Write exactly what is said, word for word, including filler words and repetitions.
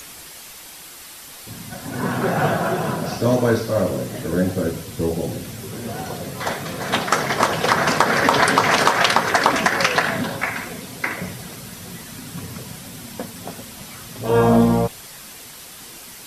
Stall by Starlight, arranged by Bill Holman.